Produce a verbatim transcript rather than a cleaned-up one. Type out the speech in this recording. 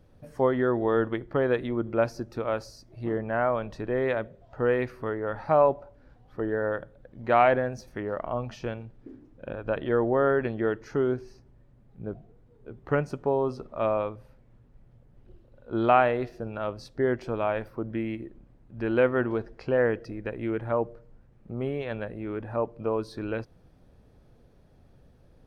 for your word. We pray that you would bless it to us here now and today. I pray for your help, for your guidance, for your unction, uh, that your word and your truth, the, the principles of life and of spiritual life would be delivered with clarity, that you would help me and that you would help those who listen.